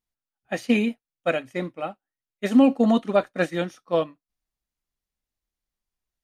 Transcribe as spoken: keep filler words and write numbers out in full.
Així, per exemple, és molt comú trobar expressions com